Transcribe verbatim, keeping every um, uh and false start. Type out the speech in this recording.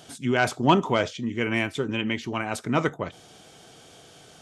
you ask one question, you get an answer, and then it makes you want to ask another question.